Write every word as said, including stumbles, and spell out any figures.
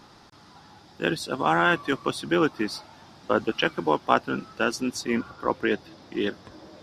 There is a variety of possibilities, but the checkerboard pattern doesn't seem appropriate here.